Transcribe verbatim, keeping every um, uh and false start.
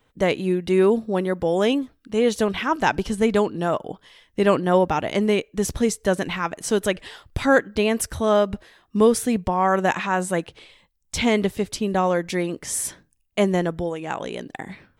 that you do when you're bowling, they just don't have that because they don't know. They don't know about it. And they this place doesn't have it. So it's like part dance club, mostly bar that has like ten to fifteen dollars drinks, and then a bowling alley in there.